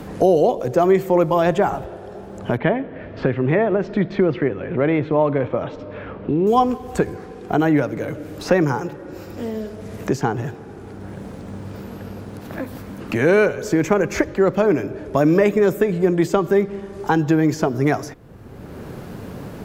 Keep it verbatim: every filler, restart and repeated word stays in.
or a dummy followed by a jab. Okay? So from here, let's do two or three of those. Ready? So I'll go first. One, two. And now you have a go. Same hand. Yeah. This hand here. Good. So you're trying to trick your opponent by making them think you're going to do something and doing something else.